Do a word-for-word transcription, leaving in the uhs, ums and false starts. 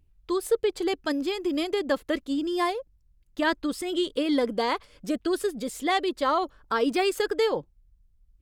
तुस पिछले पंजें दिनें दे दफतर की नेईं आए? क्या तुसें गी एह् लगदा ऐ जे तुस जिसलै बी चाहो आई जाई सकदे ओ?